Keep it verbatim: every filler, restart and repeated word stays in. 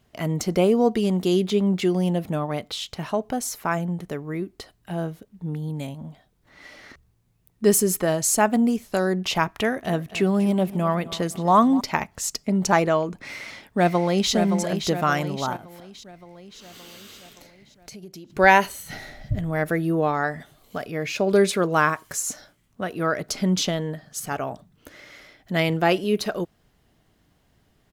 And today we'll be engaging Julian of Norwich to help us find the root of meaning. This is the seventy-third chapter of Julian of Norwich's long text entitled Revelations of Divine Love. Take a deep breath, and wherever you are, let your shoulders relax, let your attention settle. And I invite you to open